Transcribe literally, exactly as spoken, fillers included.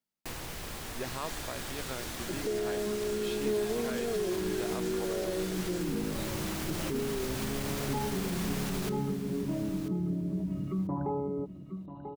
Wir haben bei mehreren Gelegenheiten Schädlichkeit der Abkommen